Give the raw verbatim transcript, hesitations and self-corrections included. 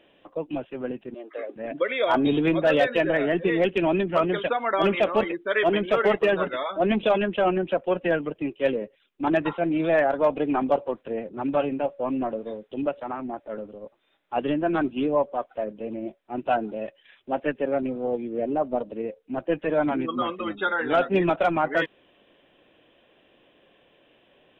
Coke ಮಸಿ ಬೆಳಿತೀನಿ ಅಂತ ಹೇಳಿದೆ. ನಿಲ್ವಿಂದ ಯಾಕೆಂದ್ರೆ ಹೇಳ್ತೀನಿ ಹೇಳ್ತೀನಿ ಒಂದ್ ನಿಮಿಷ ಒಂದ್ ನಿಮಿಷ ಒಂದ್ ನಿಮಿಷ ಪೂರ್ತಿ ಒಂದ್ ನಿಮಿಷ ಪೂರ್ತಿ ಹೇಳ್ಬಿಡ್ತೀನಿ ಒಂದ್ ನಿಮಿಷ ಒಂದ್ ನಿಮಿಷ ಒಂದ್ ನಿಮಿಷ ಪೂರ್ತಿ ಹೇಳ್ಬಿಡ್ತೀನಿ ಕೇಳಿ. ಮೊನ್ನೆ ದಿವಸ ನೀವೇ ಯಾರಿಗೋ ಒಬ್ರಿಗೆ ನಂಬರ್ ಕೊಟ್ರಿ, ನಂಬರ್ ಇಂದ ಫೋನ್ ಮಾಡಿದ್ರು, ತುಂಬಾ ಚೆನ್ನಾಗಿ ಮಾತಾಡಿದ್ರು, ಅದರಿಂದ ನಾನು ಗಿವ್ ಅಪ್ ಆಗ್ತಾ ಇದ್ದೇನೆ ಅಂತ ಅಂದೆ. ಮತ್ತೆ ತಿರ್ಗಾ ನೀವು ಇವೆಲ್ಲ ಬರ್ದ್ರಿ, ಮತ್ತೆ ತಿರ್ಗಾ ನಾನು ಇವತ್ತು ನಿಮ್ಮ ಹತ್ರ ಮಾತಾಡ್